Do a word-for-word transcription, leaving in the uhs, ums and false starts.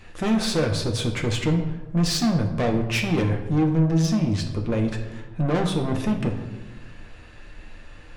"Fair sir," said Sir Tristram, "meseemeth by your cheer ye have been diseased but late, and also with fever."